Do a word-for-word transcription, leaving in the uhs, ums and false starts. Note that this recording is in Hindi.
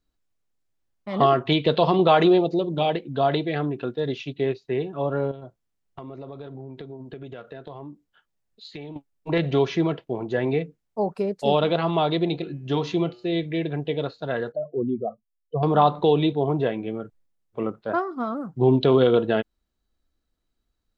है ना। हाँ ठीक है, तो हम गाड़ी में मतलब गाड़ी गाड़ी पे हम निकलते हैं ऋषिकेश से। और हम मतलब अगर घूमते घूमते भी जाते हैं तो हम सेम डे जोशीमठ पहुंच जाएंगे। ओके ठीक और है। अगर हम आगे भी निकल, जोशीमठ से एक डेढ़ घंटे का रास्ता रह जाता है ओली का, तो हम रात को ओली पहुंच जाएंगे मेरे को लगता है, हाँ हाँ। घूमते हुए अगर जाएं।